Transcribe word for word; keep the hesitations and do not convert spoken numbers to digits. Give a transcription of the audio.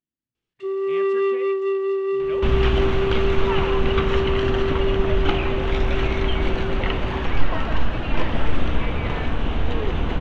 Answer, Kate? Nope.